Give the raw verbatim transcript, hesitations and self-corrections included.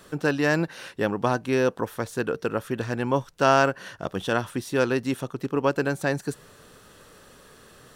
talian yang berbahagia Profesor Doktor Rafidah Hani Mokhtar, pensyarah fisiologi Fakulti Perubatan dan Sains Kesehatan